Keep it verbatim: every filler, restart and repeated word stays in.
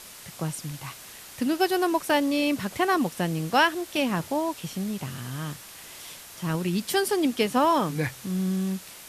듣고 왔습니다. 등극을 주는 목사님 박태남 목사님과 함께하고 계십니다. 자, 우리 이춘수님께서 네. 음,